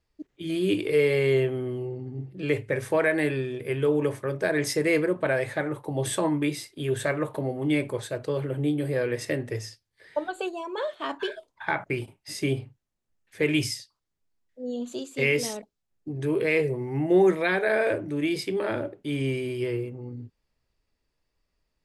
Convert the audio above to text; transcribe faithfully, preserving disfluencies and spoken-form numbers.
y eh, les perforan el, el lóbulo frontal, el cerebro, para dejarlos como zombies y usarlos como muñecos a todos los niños y adolescentes. ¿Cómo se llama? Happy. Happy, sí, feliz. Sí, sí, sí, Es, claro. du- es muy rara, durísima y, eh,